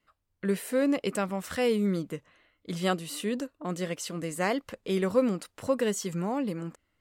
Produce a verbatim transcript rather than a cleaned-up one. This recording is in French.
Le Föhn est un vent frais et humide. Il vient du sud, en direction des Alpes, et il remonte progressivement les montagnes.